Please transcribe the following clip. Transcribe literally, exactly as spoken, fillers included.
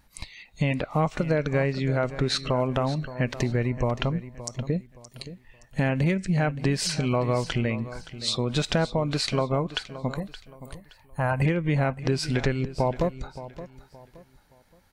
And after that, guys, you have to scroll down at the very bottom. Okay, and here we have this logout link. So just tap on this logout. Okay, and here we have this little pop-up.